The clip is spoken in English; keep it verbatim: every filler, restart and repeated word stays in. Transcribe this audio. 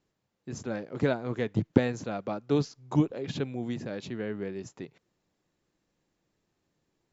it's like okay lah okay depends lah but those good action movies are actually very realistic